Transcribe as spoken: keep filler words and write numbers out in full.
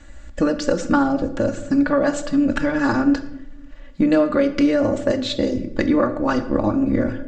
Calypso smiled at this and caressed him with her hand. "You know a great deal," said she, "but you are quite wrong here.